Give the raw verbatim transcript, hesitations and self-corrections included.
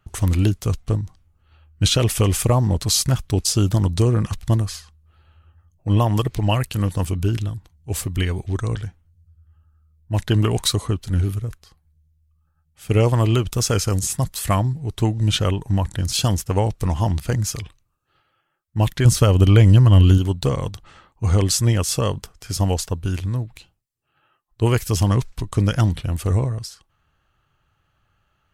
fortfarande lite öppen. Michelle föll framåt och snett åt sidan och dörren öppnades. Hon landade på marken utanför bilen och förblev orörlig. Martin blev också skjuten i huvudet. Förövarna lutade sig sedan snabbt fram och tog Michelle och Martins tjänstevapen och handfängsel. Martin svävade länge mellan liv och död och hölls nedsövd tills han var stabil nog. Då väcktes han upp och kunde äntligen förhöras.